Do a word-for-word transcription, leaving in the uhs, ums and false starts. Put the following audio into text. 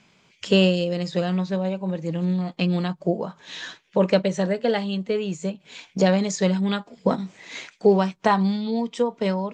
que Venezuela no se vaya a convertir en una, en una Cuba. Porque a pesar de que la gente dice, ya Venezuela es una Cuba, Cuba está mucho peor